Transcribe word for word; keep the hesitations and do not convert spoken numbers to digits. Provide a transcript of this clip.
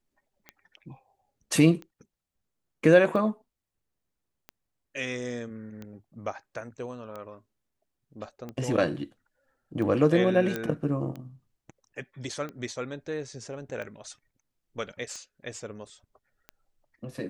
Sí. ¿Qué tal el juego? Eh, bastante bueno, la verdad. Bastante Es bueno. igual, yo, yo igual lo tengo en la lista, El, pero eh, visual, visualmente, sinceramente, era hermoso. Bueno, es, es hermoso. no sé,